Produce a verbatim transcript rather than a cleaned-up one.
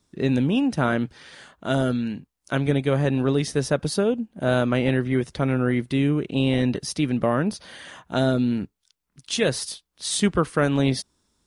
in the meantime, um, I'm going to go ahead and release this episode, uh, my interview with Tananarive Due and Stephen Barnes. Um, just super friendly,